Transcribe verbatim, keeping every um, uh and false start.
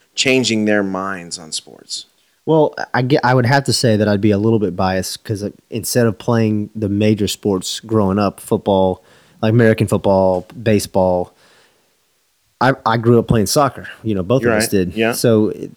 changing their minds on sports? Well, I get, I would have to say that I'd be a little bit biased because instead of playing the major sports growing up, football, like American football, baseball, I, I grew up playing soccer. You know, both You're of us right. did. Yeah. So